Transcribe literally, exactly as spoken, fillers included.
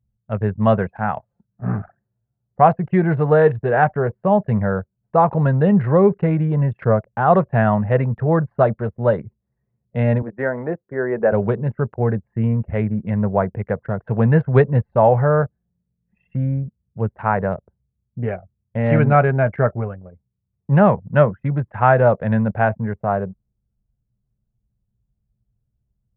of his mother's house. Prosecutors allege that after assaulting her, Stockelman then drove Katie in his truck out of town, heading towards Cypress Lake. And it was during this period that a witness reported seeing Katie in the white pickup truck. So when this witness saw her, she was tied up. Yeah. And she was not in that truck willingly. No, no. She was tied up and in the passenger side of